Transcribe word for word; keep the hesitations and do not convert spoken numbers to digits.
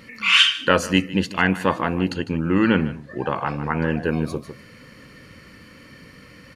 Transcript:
Das liegt nicht einfach an niedrigen Löhnen oder an mangelndem Sozial